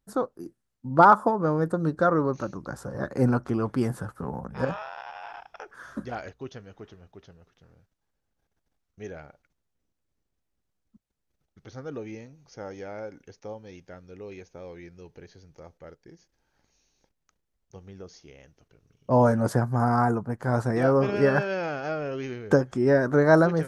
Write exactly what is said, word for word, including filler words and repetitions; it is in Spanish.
Eso, y bajo, me meto en mi carro y voy para tu casa, ¿ya? En lo que lo piensas, pero, ¿ya? Ah. Ya, escúchame, escúchame, escúchame, escúchame. Mira, pensándolo bien, o sea, ya he estado meditándolo y he estado viendo precios en todas partes. dos mil doscientos, pero mira. Oye, no seas malo, me casa, ya, Ya, mira, mira, mira, ya, mira, a ver, ve, ve, ve. ta que ya, regálame,